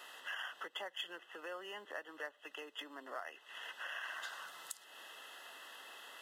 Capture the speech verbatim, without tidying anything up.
protection of civilians, and investigate human rights.